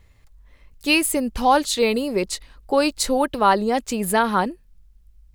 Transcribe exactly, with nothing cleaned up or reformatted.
ਕੀ ਸਿੰਥੋਲ ਸ਼੍ਰੇਣੀ ਵਿੱਚ ਕੋਈ ਛੋਟ ਵਾਲੀਆਂ ਚੀਜ਼ਾਂ ਹਨ?